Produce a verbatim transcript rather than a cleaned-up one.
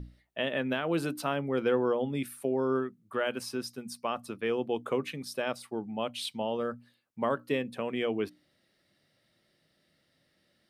And, and that was a time where there were only four grad assistant spots available. Coaching staffs were much smaller. Mark D'Antonio was